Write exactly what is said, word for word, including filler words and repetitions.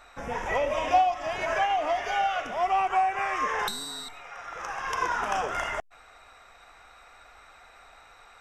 Go, go, go! There you go! Hold on! Hold on, baby! Good job.